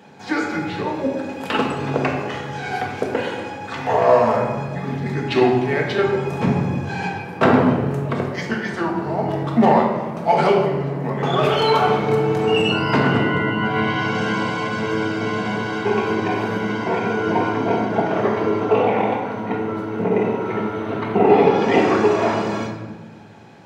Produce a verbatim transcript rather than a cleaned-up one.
Just a joke. Come on, you can take a joke, can't you? Is there, is there a problem? Come on, I'll help you. Come on.